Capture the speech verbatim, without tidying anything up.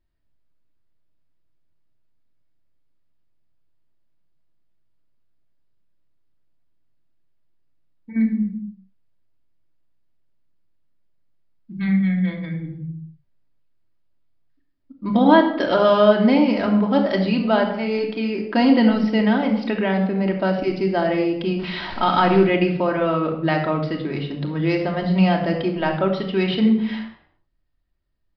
हम्म हम्म हम्म हम्म हम्म। बहुत अ, नहीं अ, बहुत अजीब बात है ये कि कई दिनों से ना इंस्टाग्राम पे मेरे पास ये चीज़ आ रही है कि are you ready for a blackout situation. तो मुझे ये समझ नहीं आता कि ब्लैकआउट सिचुएशन